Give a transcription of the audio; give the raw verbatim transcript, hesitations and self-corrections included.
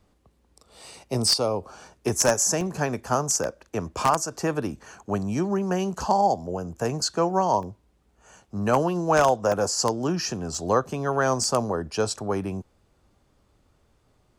And so it's that same kind of concept in positivity. When you remain calm when things go wrong, knowing well that a solution is lurking around somewhere just waiting.